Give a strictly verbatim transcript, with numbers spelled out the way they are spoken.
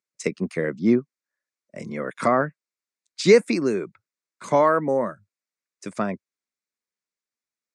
taking care of you and your car. Jiffy Lube, car more. To find